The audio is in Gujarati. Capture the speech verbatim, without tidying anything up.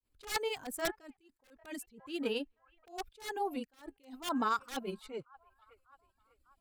પોપચાને અસર કરતી કોઈપણ સ્થિતિને પોપચાનો વિકાર કહેવામાં આવે છે.